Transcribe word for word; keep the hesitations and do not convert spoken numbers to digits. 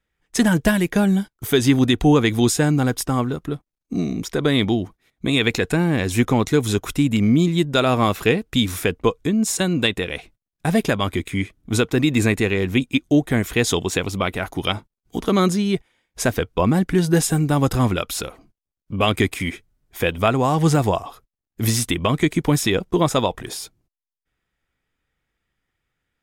Tu sais, dans le temps à l'école, là, vous faisiez vos dépôts avec vos scènes dans la petite enveloppe. Là. Hum, c'était bien beau. Mais avec le temps, à ce compte-là vous a coûté des milliers de dollars en frais, puis vous ne faites pas une scène d'intérêt. Avec la Banque Q, vous obtenez des intérêts élevés et aucun frais sur vos services bancaires courants. Autrement dit, ça fait pas mal plus de scènes dans votre enveloppe, ça. Banque Q. Faites valoir vos avoirs. Visitez banque q point c a pour en savoir plus.